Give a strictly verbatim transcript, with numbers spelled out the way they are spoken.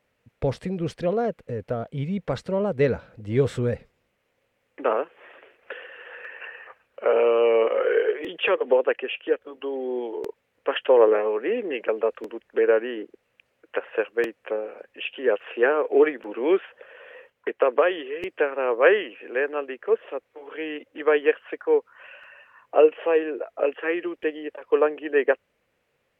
postindustriala eta hiri pastorala dela, diozue. Da. Uh, Itxak bordak eskiatu du pastorala hori, nik aldatu dut berari eta zerbait uh, eskiatzia hori buruz, eta bai herritarra bai lehen aldiko Zaturri ibai ertzeko altzairu tegietako langile